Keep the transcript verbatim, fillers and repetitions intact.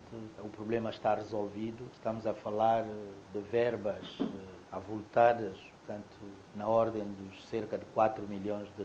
o problema está resolvido. Estamos a falar de verbas avultadas, portanto, na ordem dos cerca de quatro milhões de